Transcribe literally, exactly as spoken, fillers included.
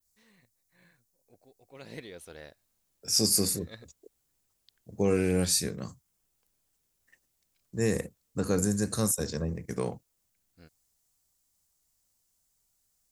おこ、怒られるよ、それ。そうそうそう。怒られるらしいよな。で、だから全然関西じゃないんだけど、うん。